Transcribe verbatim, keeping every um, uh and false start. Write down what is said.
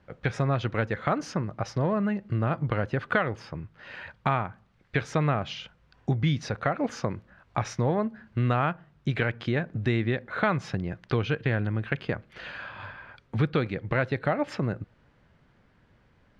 персонажи братья Хансон основаны на братьев Карлсон, а персонаж убийца Карлсон основан на игроке Дэве Хансоне, тоже реальном игроке. В итоге братья Карлсоны